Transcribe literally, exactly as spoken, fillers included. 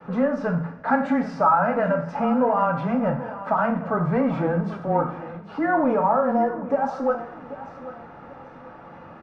and countryside and obtain lodging and find provisions, for here we are in a desolate